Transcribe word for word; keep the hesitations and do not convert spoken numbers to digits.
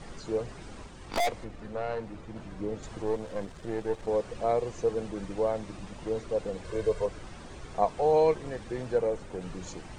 R fifty-nine, defeated James Chrome and Fredefort, R seven twenty-one, defeated Johnstad and Fredefort, are all in a dangerous condition.